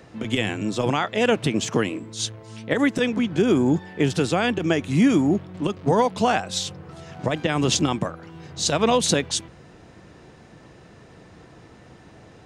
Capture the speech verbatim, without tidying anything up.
begins on our editing screens. Everything we do is designed to make you look world-class. Write down this number, seven oh six,